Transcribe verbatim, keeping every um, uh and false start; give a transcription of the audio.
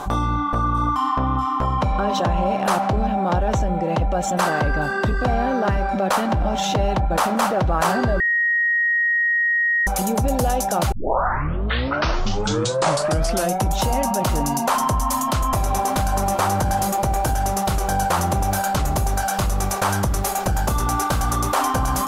आशा है आपको हमारा संग्रह पसंद आएगा। कृपया लाइक बटन और शेयर बटन दबाना न You will like our press like and share button.